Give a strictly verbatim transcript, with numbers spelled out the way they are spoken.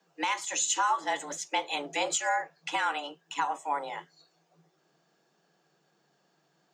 Master's childhood was spent in Ventura County, California.